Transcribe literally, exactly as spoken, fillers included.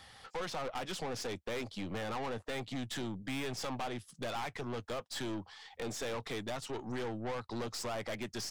First, I, I just want to say thank you, man. I want to thank you to being somebody that I can look up to and say, okay, that's what real work looks like. I get to